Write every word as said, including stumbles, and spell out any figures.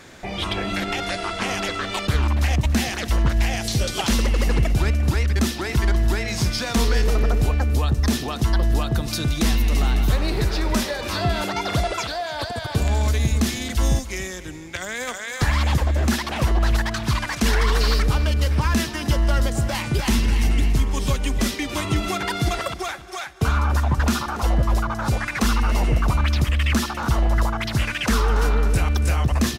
Ladies and gentlemen, welcome to the afterlife. And he hit you with that jab, jab. All these people getting down. I make it hotter than your thermostat. You people thought you with me when you want to.